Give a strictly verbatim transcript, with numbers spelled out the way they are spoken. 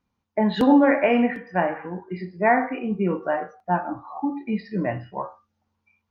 En zonder enige twijfel is het werken in deeltijd daar een goed instrument voor.